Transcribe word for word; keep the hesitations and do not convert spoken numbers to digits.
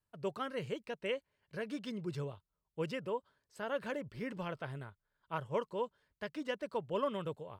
ᱫᱳᱠᱟᱱ ᱨᱮ ᱦᱮᱡ ᱠᱟᱛᱮ ᱨᱟᱹᱜᱤᱜᱮᱧ ᱵᱩᱡᱷᱟᱹᱣᱟ ᱚᱡᱮ ᱫᱚ ᱥᱟᱨᱟ ᱜᱷᱟᱹᱲᱤ ᱵᱷᱤᱲᱼᱵᱷᱟᱲ ᱛᱟᱦᱮᱱᱟ ᱟᱨ ᱦᱚᱲ ᱠᱚ ᱛᱟᱹᱠᱤᱡ ᱟᱛᱮ ᱠᱚ ᱵᱚᱞᱚᱱ ᱚᱰᱚᱠᱚᱜᱼᱟ ᱾